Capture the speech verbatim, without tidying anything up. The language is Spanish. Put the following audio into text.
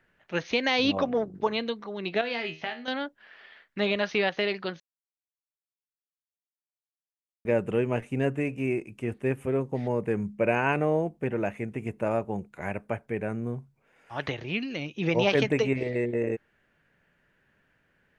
Recién ahí No, como poniendo un comunicado y avisándonos de que no se iba a hacer el concierto. Gatro, imagínate que, que ustedes fueron como temprano, pero la gente que estaba con carpa esperando, No, terrible. Y o venía gente gente, que,